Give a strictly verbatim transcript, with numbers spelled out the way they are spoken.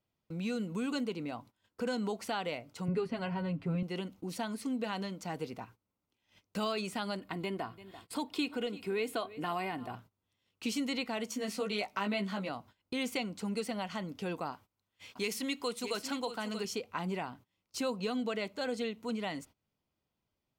미운 물건들이며 그런 목사 아래 종교생활 하는 교인들은 우상 숭배하는 자들이다. 더 이상은 안 된다. 속히 그런 교회에서 나와야 한다. 귀신들이 가르치는 소리에 아멘하며 일생 종교생활 한 결과 예수 믿고 죽어 천국 가는 것이 아니라 지옥 영벌에 떨어질 뿐이란